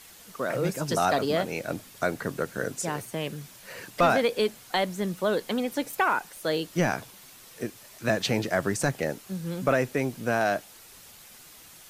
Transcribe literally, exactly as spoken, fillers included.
gross I make a to lot study of money it. On, on cryptocurrency. Yeah, same. But it, it ebbs and flows. I mean, it's like stocks. Like yeah, it, that change every second. Mm-hmm. But I think that